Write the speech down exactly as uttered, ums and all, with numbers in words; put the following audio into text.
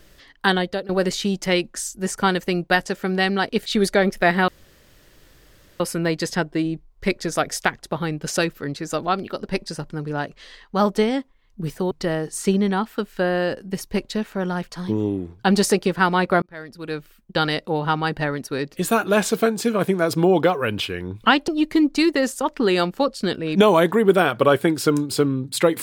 And I don't know whether she takes this kind of thing better from them. Like if she was going to their house and they just had the pictures like stacked behind the sofa and she's like, why haven't you got the pictures up? And they'll be like, well, dear, we thought uh, seen enough of uh, this picture for a lifetime. Ooh. I'm just thinking of how my grandparents would have done it or how my parents would. Is that less offensive? I think that's more gut-wrenching. I think you can do this subtly, unfortunately. No, I agree with that, but I think some, some straight